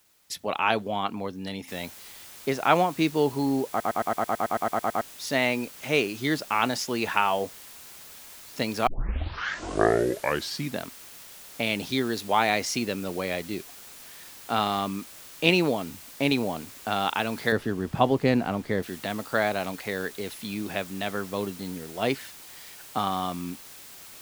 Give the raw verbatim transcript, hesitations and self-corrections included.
what I want more than anything is I want people who are, are, are, are, are, are, are saying, hey, here's honestly how things are. How I see them. And here is why I see them the way I do. Um, anyone, anyone, uh, I don't care if you're Republican, I don't care if you're Democrat, I don't care if you have never voted in your life. Um,